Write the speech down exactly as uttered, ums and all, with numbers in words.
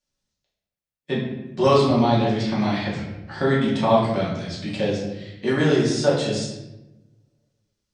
It blows my mind every time I have heard you talk about this because it really is such a s